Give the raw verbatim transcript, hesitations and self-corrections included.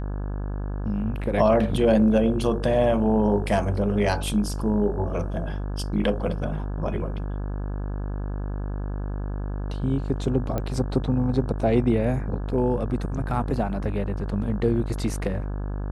हम्म, और करेक्ट। जो एंजाइम्स होते हैं वो केमिकल रिएक्शंस को वो करते हैं, स्पीड अप करते हैं हमारी बॉडी में। ठीक है चलो, बाकी सब तो तूने मुझे बता ही दिया है। तो अभी तुम्हें कहाँ पे जाना था, कह रहे थे तुम इंटरव्यू किस चीज़ का है?